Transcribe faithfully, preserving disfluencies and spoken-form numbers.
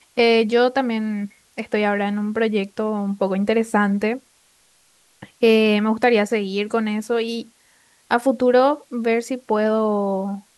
Eh, yo también estoy ahora en un proyecto un poco interesante. Eh, me gustaría seguir con eso y a futuro ver si puedo